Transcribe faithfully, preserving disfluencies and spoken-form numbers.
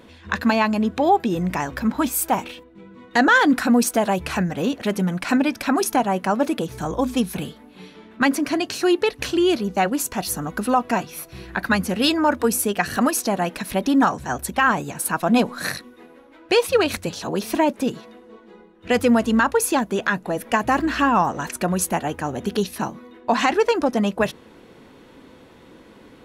ac mae angen i bob un gael cymhwyster. Yma yn Cymwysterau Cymru, rydym yn cymryd cymwysterau galwedigaethol o ddifri. Maent yn cynnig llwybr clir i ddewis person o gyflogaeth, ac maent yr un mor bwysig â chymwysterau cyffredinol fel tygau a safon uwch. Beth yw eich dull o weithredu? Rydym wedi mabwysiadu agwedd gadarnhaol at gymwysterau galwedigaethol. Oherwydd ein bod yn ei gwer...